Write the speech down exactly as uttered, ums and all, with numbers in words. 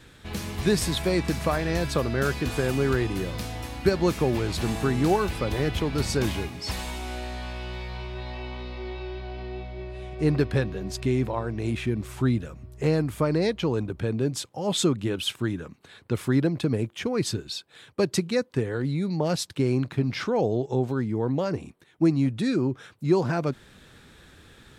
This is Faith and Finance on American Family Radio. Biblical wisdom for your financial decisions. Independence gave our nation freedom, and financial independence also gives freedom, the freedom to make choices. But to get there, you must gain control over your money. When you do, you'll have a